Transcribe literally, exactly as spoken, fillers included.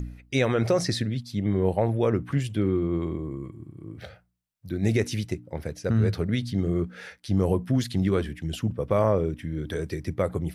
Et en même temps, c'est celui qui me renvoie le plus de, de négativité, en fait. Ça mmh. peut être lui qui me, qui me repousse, qui me dit « Ouais, tu me saoules, papa, tu t'es pas comme il